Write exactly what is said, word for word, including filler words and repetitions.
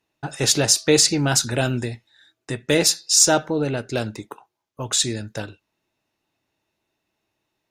Es la especie más grande de pez sapo del Atlántico occidental.